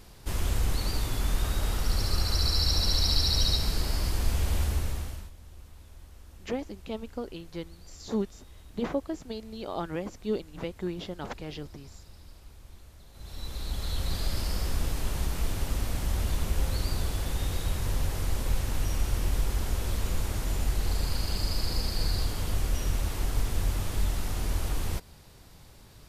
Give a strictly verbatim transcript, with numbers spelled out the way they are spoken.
Dressed in chemical agent suits, they focus mainly on rescue and evacuation of casualties.